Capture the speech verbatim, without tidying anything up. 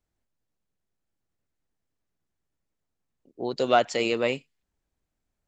वो तो बात सही है भाई।